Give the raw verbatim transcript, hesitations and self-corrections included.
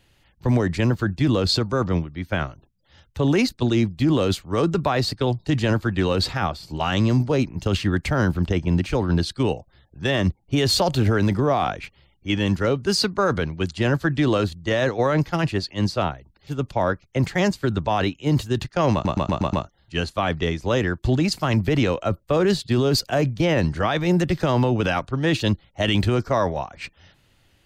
from where Jennifer Dulos' Suburban would be found. Police believe Dulos rode the bicycle to Jennifer Dulos' house, lying in wait until she returned from taking the children to school. Then he assaulted her in the garage. He then drove the Suburban with Jennifer Dulos dead or unconscious inside to the park and transferred the body into the Tacoma. Just five days later, police find video of Fotis Dulos again driving the Tacoma without permission, heading to a car wash.